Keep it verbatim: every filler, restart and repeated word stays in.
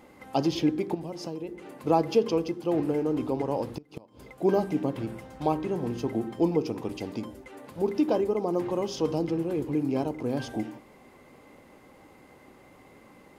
आज शिल्पी कुंभार साई राज्य चलचित्र उन्नयन निगमर अध्यक्ष कुना त्रिपाठी माटीर मनुष्य को उन्मोचन कर मूर्ति कारीगर मानकर श्रद्धांजलि एभली नियारा प्रयास को